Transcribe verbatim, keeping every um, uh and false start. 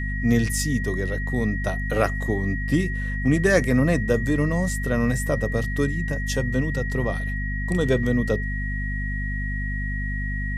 nel sito che racconta racconti, un'idea che non è davvero nostra, non è stata partorita, ci è venuta a trovare. Come vi è venuta a